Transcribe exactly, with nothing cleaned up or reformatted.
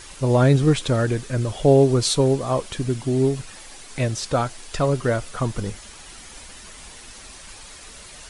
The lines were started, and the whole was sold out to the Gould and Stock Telegraph Company.